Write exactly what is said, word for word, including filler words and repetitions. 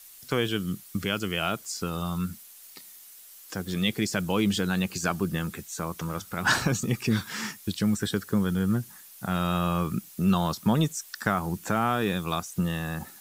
to je, že viac a viac. Um, takže niekedy sa bojím, že na nejaký zabudnem, keď sa o tom rozpráva s niekým, že čomu sa všetkom venujeme. Uh, no, Smolnická huta je vlastne